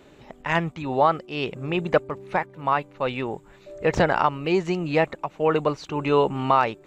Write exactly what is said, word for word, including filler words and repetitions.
N T one A may be the perfect mic for you. It's an amazing yet affordable studio mic